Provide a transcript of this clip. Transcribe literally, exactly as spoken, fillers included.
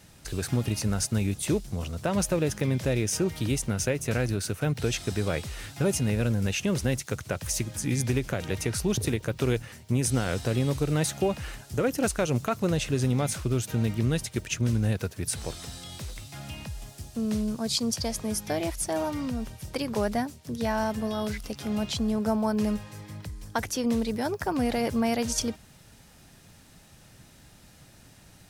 Если вы смотрите нас на YouTube, можно там оставлять комментарии. Ссылки есть на сайте радиус эф эм точка би вай. Давайте, наверное, начнем, знаете, как так, издалека, для тех слушателей, которые не знают Алину Горнасько. Давайте расскажем, как вы начали заниматься художественной гимнастикой, почему именно этот вид спорта? Очень интересная история в целом. В три года я была уже таким очень неугомонным, активным ребенком, и мои родители